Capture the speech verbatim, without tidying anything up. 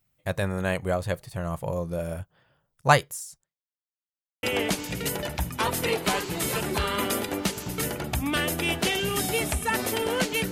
At the end of the night, we also have to turn off all the lights.